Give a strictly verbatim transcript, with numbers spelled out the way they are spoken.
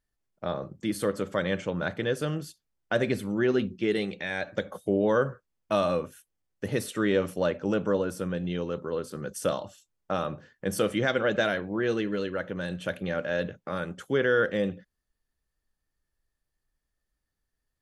um, these sorts of financial mechanisms, I think is really getting at the core of the history of like liberalism and neoliberalism itself. Um, and so if you haven't read that, I really, really recommend checking out Ed on Twitter. And